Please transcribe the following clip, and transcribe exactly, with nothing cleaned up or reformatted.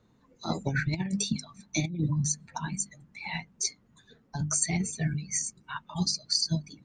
A variety of animal supplies and pet accessories are also sold in